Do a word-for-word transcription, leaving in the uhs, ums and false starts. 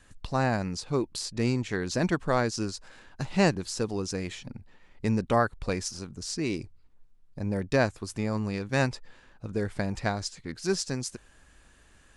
plans, hopes, dangers, enterprises ahead of civilization in the dark places of the sea, and their death was the only event of their fantastic existence